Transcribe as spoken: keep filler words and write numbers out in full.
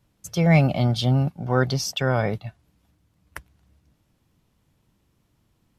Steering engine were destroyed.